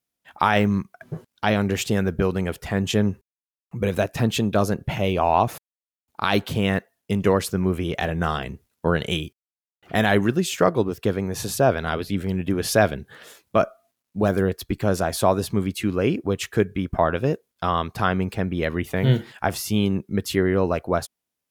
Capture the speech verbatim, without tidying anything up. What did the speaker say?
I'm, I understand the building of tension, but if that tension doesn't pay off, I can't endorse the movie at a nine or an eight. And I really struggled with giving this a seven. I was even going to do a seven, but whether it's because I saw this movie too late, which could be part of it. Um, timing can be everything. Mm. I've seen material like West